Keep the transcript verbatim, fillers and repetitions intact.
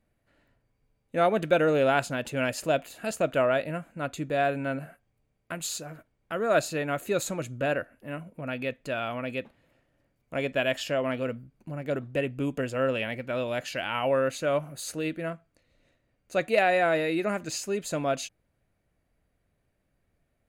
you know, I went to bed early last night too, and I slept, I slept all right, you know, not too bad. And then I'm just, I realized today, you know, I feel so much better, you know, when I get, uh, when I get, when I get that extra, when I go to, when I go to Betty Boopers early and I get that little extra hour or so of sleep, you know, it's like, yeah, yeah, yeah, you don't have to sleep so much.